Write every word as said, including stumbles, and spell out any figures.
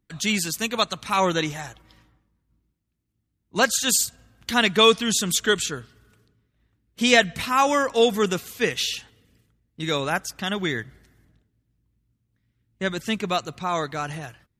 Jesus. Think about the power that he had. Let's just kind of go through some scripture. He had power over the fish. You go, that's kind of weird. Yeah, but think about the power God had.